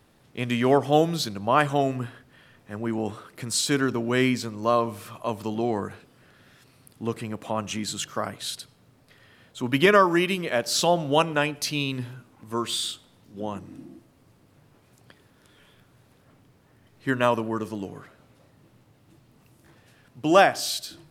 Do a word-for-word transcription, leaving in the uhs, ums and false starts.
into your homes, into my home, and we will consider the ways and love of the Lord, looking upon Jesus Christ. So we'll begin our reading at Psalm one nineteen, verse one. Hear now the word of the Lord. Blessed